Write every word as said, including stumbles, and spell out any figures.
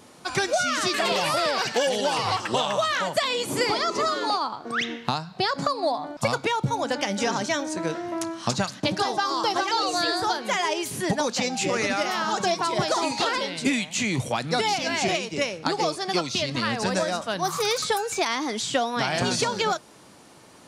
更起劲了！哇哇哇！再一次，不要碰我啊！不要碰我，这个不要碰我的感觉好像这个好像对方对方意思说再来一次，不够尖锐啊！对方会兴奋，欲拒还迎，坚决一点。如果是那个变态，我会愤。我其实凶起来很凶哎，你凶给我。